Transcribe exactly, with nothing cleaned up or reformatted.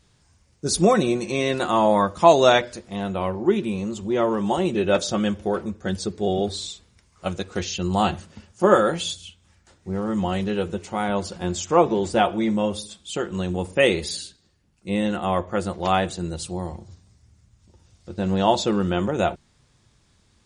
This morning in our collect and our readings, we are reminded of some important principles of the Christian life. First, we are reminded of the trials and struggles that we most certainly will face in our present lives in this world. But then we also remember that